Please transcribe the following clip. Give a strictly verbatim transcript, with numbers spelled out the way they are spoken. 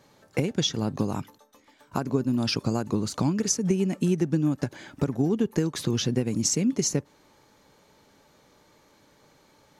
Eipaši Latgolā. Atgādināšu, ka Latgolas kongresa dīna īdibinota par gūdu tūkstoš deviņi simti septiņdesmit